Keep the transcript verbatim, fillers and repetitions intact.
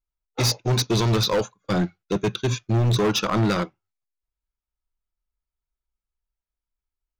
ist uns besonders aufgefallen. Der betrifft nun solche Anlagen.